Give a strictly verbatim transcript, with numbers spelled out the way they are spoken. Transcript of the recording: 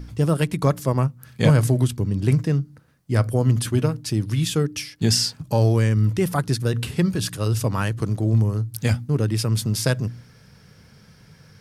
Det har været rigtig godt for mig. Ja. Nu har jeg fokus på min LinkedIn. Jeg bruger min Twitter til research. Yes. Og øhm, det har faktisk været et kæmpe skred for mig på den gode måde. Ja. Nu er der ligesom sådan sat en